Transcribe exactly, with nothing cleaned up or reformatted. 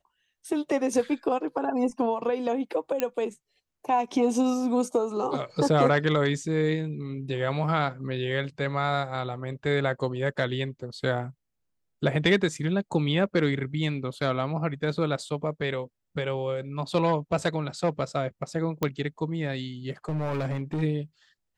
Soltero se picó, para mí es como re ilógico, pero pues cada quien sus gustos, ¿no? Ah, o sea, ahora que lo hice, mm, llegamos a, me llega el tema a la mente de la comida caliente, o sea, la gente que te sirve la comida pero hirviendo, o sea, hablamos ahorita de eso de la sopa, pero, pero eh, no solo pasa con la sopa, ¿sabes? Pasa con cualquier comida y es como la gente